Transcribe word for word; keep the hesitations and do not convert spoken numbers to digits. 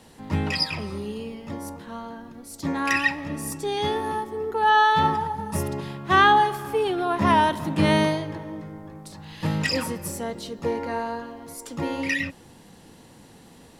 Years passed and I still haven't grasped how I feel or how to forget. Is it such a big ask to be